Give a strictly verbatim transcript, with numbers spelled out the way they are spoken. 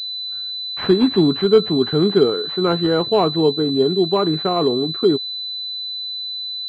此一组织的组成者是那些化作被年度巴黎沙龙退